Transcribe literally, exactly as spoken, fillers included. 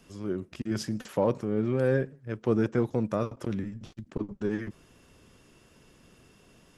O que eu sinto falta mesmo é, é poder ter o contato ali, de poder